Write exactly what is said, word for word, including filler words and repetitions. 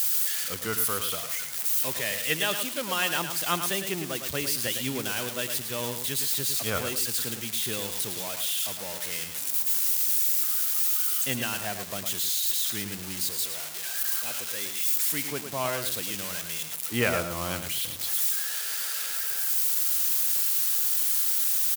a good first option. Okay, and now keep in mind, I'm I'm thinking like places that you and I would like to go, just just a yeah. place that's going to be chill to watch a ball game, and not have a bunch of screaming weasels around you. Not that they frequent bars, but you know what I mean. Yeah, yeah no, I understand.